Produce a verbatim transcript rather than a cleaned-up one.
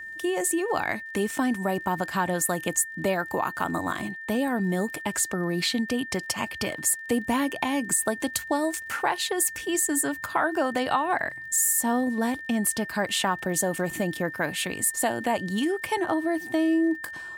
as you are. They find ripe avocados like it's their guac on the line. They are milk expiration date detectives. They bag eggs like the twelve precious pieces of cargo they are. So let Instacart shoppers overthink your groceries so that you can overthink